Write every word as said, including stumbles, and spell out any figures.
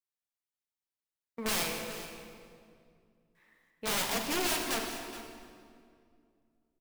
Right. Yeah, I feel like